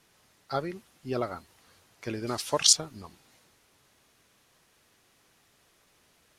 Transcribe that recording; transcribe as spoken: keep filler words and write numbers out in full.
Hàbil i elegant, que li dóna força nom.